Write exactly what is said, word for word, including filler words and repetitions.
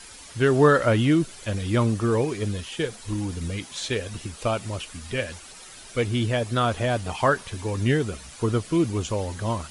There were a youth and a young girl in the ship who the mate said he thought must be dead, but he had not had the heart to go near them, for the food was all gone.